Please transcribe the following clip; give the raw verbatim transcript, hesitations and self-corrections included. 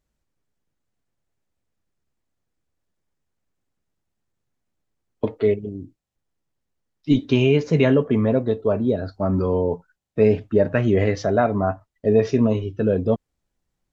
Ok. ¿Y qué sería lo primero que tú harías cuando te despiertas y ves esa alarma? Es decir, me dijiste lo del dos.